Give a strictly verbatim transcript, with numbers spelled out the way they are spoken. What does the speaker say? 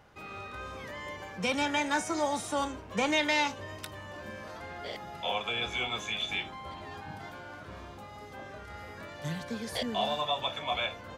Deneme nasıl olsun? Deneme. Orada yazıyor nasıl içtiğim. Nerede yazıyor? Al al al bakınma be.